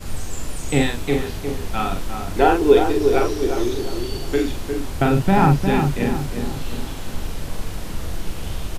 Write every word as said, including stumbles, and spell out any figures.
And it was, it was uh, uh, not like this, that was rather fast, and, and, and